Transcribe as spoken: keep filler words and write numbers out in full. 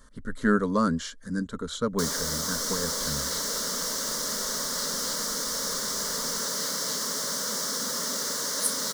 He procured a lunch and then took a subway train halfway uptown.